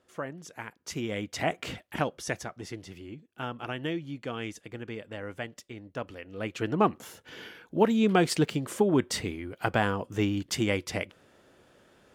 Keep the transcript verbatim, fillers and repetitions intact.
Friends at T A Tech helped set up this interview, um, and I know you guys are going to be at their event in Dublin later in the month. What are you most looking forward to about the T A Tech?